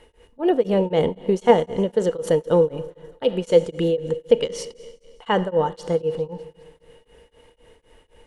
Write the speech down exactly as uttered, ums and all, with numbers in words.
One of the young men, whose head, in a physical sense only, might be said to be of the thickest, had the watch that evening.